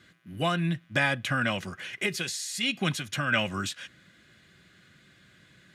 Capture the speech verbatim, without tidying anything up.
one bad turnover. It's a sequence of turnovers